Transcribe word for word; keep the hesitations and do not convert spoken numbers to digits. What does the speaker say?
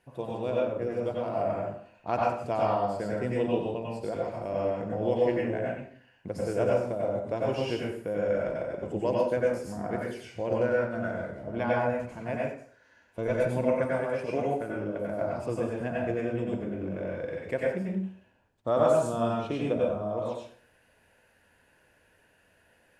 كنت وانا صغير قبل كده سباحة، قعدت بتاع سنتين برضه بطلت سباحة، فكان الموضوع حلو يعني. بس للأسف كنت هخش في بطولات كده بس ما عرفتش الحوار ده، أنا قبلها على امتحانات. فجت مرة كده معرفتش أروح، حصل زي خناقة كده بيني وبين الكابتن، فبس ما مشيت بقى ما رحتش.